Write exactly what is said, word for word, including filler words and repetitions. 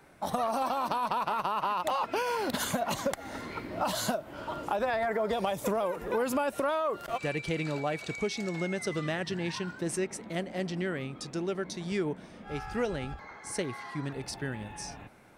I think I gotta go get my throat. Where's my throat? Dedicating a life to pushing the limits of imagination, physics, and engineering to deliver to you a thrilling, safe human experience.